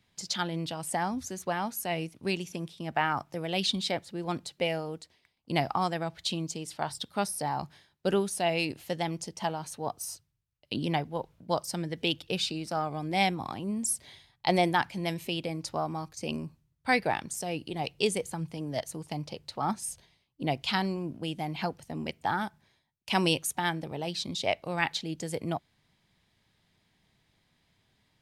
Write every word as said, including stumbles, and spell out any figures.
to challenge ourselves as well. So really thinking about the relationships we want to build, you know, are there opportunities for us to cross-sell, but also for them to tell us what's, you know, what, what some of the big issues are on their minds. And then that can then feed into our marketing program. So, you know, is it something that's authentic to us? You know, can we then help them with that? Can we expand the relationship, or actually does it not?